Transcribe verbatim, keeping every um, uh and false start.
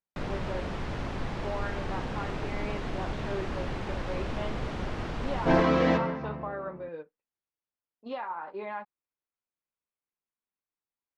was like born in that time period, so that shows the generation. Yeah, you're not so far removed. Yeah, you're not